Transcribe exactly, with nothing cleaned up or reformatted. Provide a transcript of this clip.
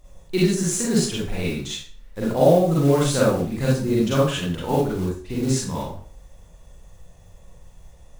It is a sinister page, and all the more so because of the injunction to open with pianissimo.